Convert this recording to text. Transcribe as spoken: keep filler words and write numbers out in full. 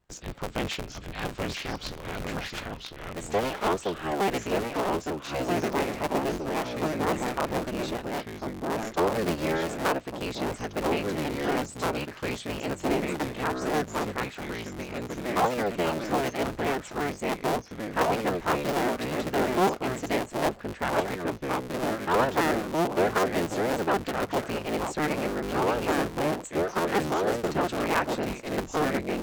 and preventions of adverse counseling. They also highlighted they also highlighted the heavily over the years, modifications have been made to improve to decrease the incidence of capsular earlier things with implants, for example, have become popular due to the low incidence of contracture. However, there are concerns about difficulty in inserting and removing these implants, as well as potential reactions in inserting and